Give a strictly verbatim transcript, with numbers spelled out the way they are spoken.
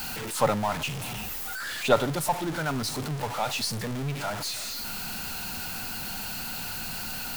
fără margini. Și datorită faptului că ne-am născut în păcat și suntem limitați,